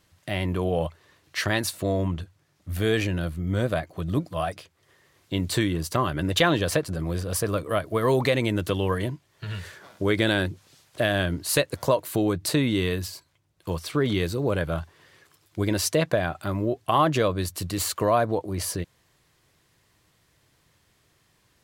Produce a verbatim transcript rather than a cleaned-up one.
and or transformed version of Mirvac would look like in two years' time. And the challenge I set to them was, I said, look, right, we're all getting in the DeLorean. Mm-hmm. We're going to um, set the clock forward two years or three years or whatever. We're going to step out, and w- our job is to describe what we see.